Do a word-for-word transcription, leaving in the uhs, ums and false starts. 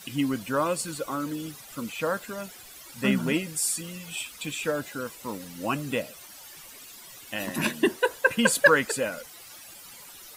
he withdraws his army from Chartres. They mm-hmm. laid siege to Chartres for one day. And peace breaks out.